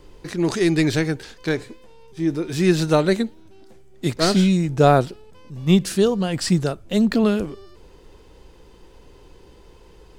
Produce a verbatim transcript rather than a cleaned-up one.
Ik nog één ding zeggen. Kijk, zie je, zie je ze daar liggen? Ik daar? zie daar niet veel, maar ik zie daar enkele